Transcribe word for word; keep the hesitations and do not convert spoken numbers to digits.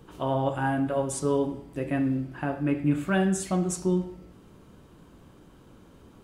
uh, and also they can have make new friends from the school.